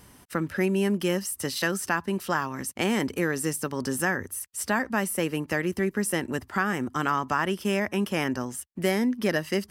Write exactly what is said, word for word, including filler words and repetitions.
From premium gifts to show-stopping flowers and irresistible desserts, start by saving thirty-three percent with Prime on all body care and candles. Then get a fifty